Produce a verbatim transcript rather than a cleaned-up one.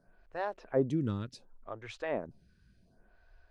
That I do not understand.